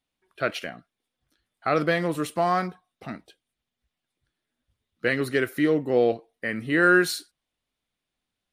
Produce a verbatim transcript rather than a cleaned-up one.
Touchdown. How do the Bengals respond? Punt. Bengals get a field goal, and here's